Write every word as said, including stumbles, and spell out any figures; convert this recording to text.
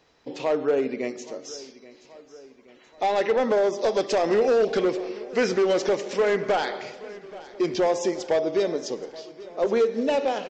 tirade against us. And I can remember at the time we were all kind of visibly almost kind of thrown back into our seats by the vehemence of it. Uh, we had never